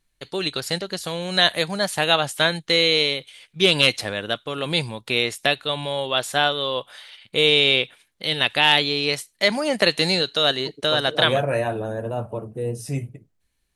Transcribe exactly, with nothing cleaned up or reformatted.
de público. Siento que son una, es una saga bastante bien hecha, ¿verdad? Por lo mismo, que está como basado eh, en la calle y es, es muy entretenido toda, li- toda Pues la la vida trama. real, la verdad, porque sí.